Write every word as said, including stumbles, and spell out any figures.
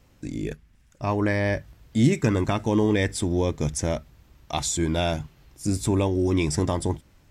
伊个。啊，后来伊搿能介告侬来做个搿只核算呢，是做了我人生当中